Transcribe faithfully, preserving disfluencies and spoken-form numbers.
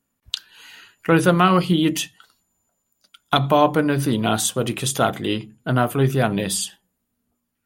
Roedd yma o hyd a Bob yn y ddinas wedi cystadlu yn aflwyddiannus.